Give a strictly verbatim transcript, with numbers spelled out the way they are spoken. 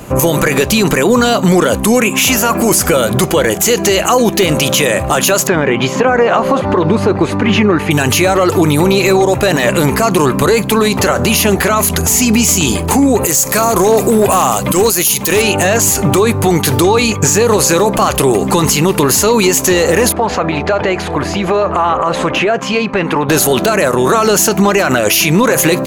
Vom pregăti împreună murături și zacuscă, după rețete autentice. Această înregistrare a fost produsă cu sprijinul financiar al Uniunii Europene în cadrul proiectului Tradition Craft C B C cu S K R O U A douăzeci și trei S doi punct doi zero zero patru. Conținutul său este responsabilitatea exclusivă a Asociației pentru Dezvoltarea Rurală Sătmăreană și nu reflectă